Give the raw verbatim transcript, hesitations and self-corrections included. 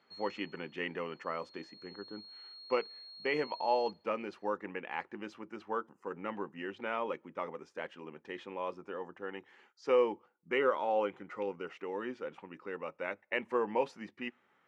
before she had been a Jane Doe in the trial, Stacey Pinkerton. But they have all done this work and been activists with this work for a number of years now. Like we talk about the statute of limitation laws that they're overturning. So they are all in control of their stories. I just want to be clear about that. And for most of these people,